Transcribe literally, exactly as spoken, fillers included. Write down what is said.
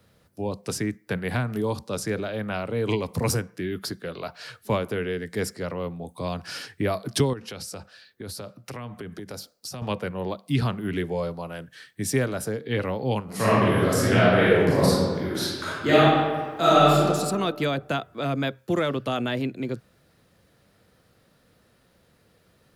vuotta sitten, niin hän johtaa siellä enää reilulla prosenttiyksiköllä Fighter-daten keskiarvojen mukaan. Ja Georgiassa, jossa Trumpin pitäisi samaten olla ihan ylivoimainen, niin siellä se ero on Trumpilla siellä reilu prosenttiyksikkö. Ja äh, tuossa sanoit jo, että äh, me pureudutaan näihin niin kuin